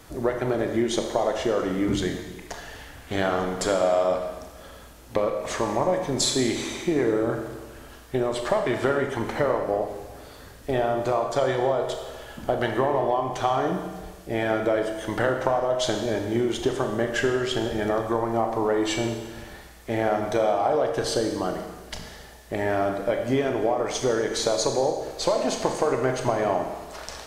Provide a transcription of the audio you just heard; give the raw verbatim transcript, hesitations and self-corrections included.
recommended use of products you're already using. And, uh, but from what I can see here, you know, it's probably very comparable. And I'll tell you what, I've been growing a long time, and I've compared products and, and used different mixtures in, in our growing operation. And uh, I like to save money. And again, water's very accessible, so I just prefer to mix my own.